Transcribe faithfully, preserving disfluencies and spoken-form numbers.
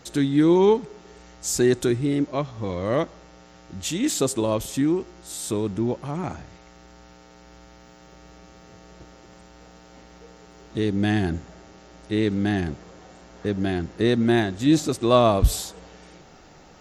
to you, say to him or her, Jesus loves you, so do I. Amen. Amen. Amen. Amen. Jesus loves